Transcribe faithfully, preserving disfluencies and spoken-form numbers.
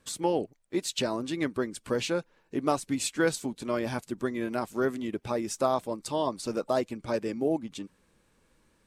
Small. It's challenging and brings pressure. It must be stressful to know you have to bring in enough revenue to pay your staff on time so that they can pay their mortgage. And